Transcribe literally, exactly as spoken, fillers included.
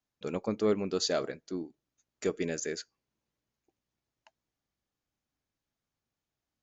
No con todo el mundo se abren. ¿Tú qué opinas de eso?